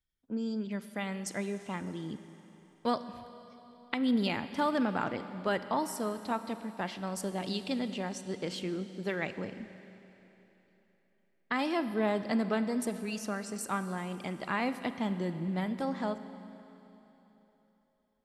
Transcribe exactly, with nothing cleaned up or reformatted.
mean your friends or your family? Well, I mean, yeah, tell them about it, but also talk to professionals so that you can address the issue the right way. I have read an abundance of resources online and I've attended mental health